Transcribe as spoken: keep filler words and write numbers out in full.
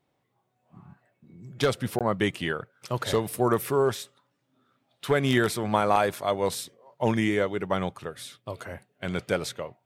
just before my big year. Okay. So for the first twenty years of my life, I was only uh, with the binoculars. Okay. And the telescope.